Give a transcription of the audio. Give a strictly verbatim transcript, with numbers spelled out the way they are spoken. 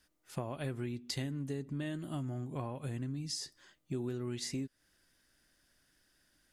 For every ten dead men among our enemies, you will receive